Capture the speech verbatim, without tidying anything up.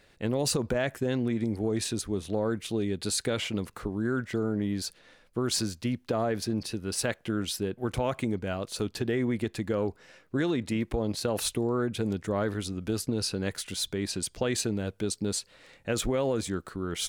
And also back then, Leading Voices was largely a discussion of career journeys versus deep dives into the sectors that we're talking about. So today we get to go really deep on self-storage and the drivers of the business and Extra Space's place in that business, as well as your career